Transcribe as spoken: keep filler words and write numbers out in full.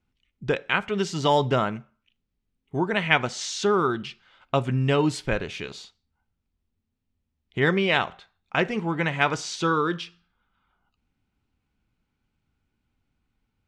that after this is all done, we're going to have a surge of nose fetishes. Hear me out. I think we're going to have a surge